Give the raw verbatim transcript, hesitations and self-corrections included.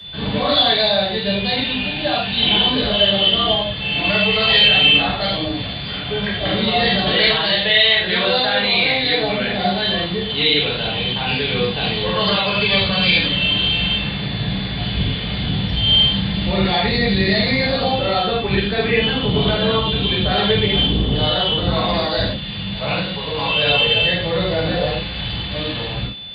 और गाड़ी ले जाएंगे तो पुलिस का भी है ना, पुलिस वाला भी है ना।